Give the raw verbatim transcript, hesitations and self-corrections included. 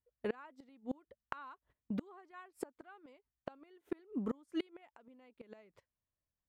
राज reboot आ दू हजार सत्रह में तमिल फिल्म ब्रूस ली में अभिनय केलथि।